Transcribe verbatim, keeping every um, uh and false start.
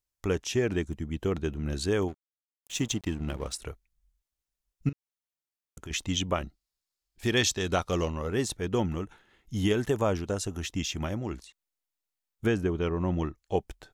plăceri decât iubitor de Dumnezeu, și citiți dumneavoastră. Nu câștigi bani. Firește, dacă îl onorezi pe Domnul, El te va ajuta să câștigi și mai mulți. Vezi Deuteronomul opt,